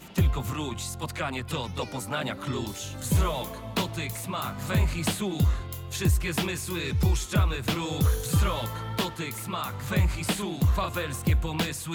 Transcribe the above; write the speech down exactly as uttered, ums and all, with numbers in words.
Tylko wróć, spotkanie to do poznania klucz. Wzrok, dotyk, smak, węch i słuch. Wszystkie zmysły puszczamy w ruch. Wzrok, dotyk, smak, węch i słuch. Fawelskie pomysły